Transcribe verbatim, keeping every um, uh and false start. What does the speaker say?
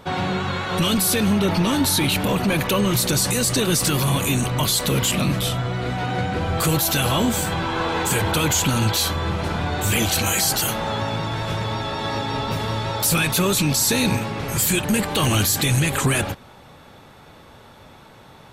neunzehnhundertneunzig baut McDonald's das erste Restaurant in Ostdeutschland. Kurz darauf wird Deutschland Weltmeister. zweitausendzehn führt McDonald's den McWrap